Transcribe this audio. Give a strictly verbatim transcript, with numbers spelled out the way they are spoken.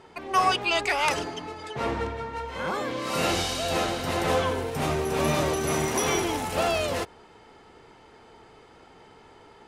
Nooit lukken.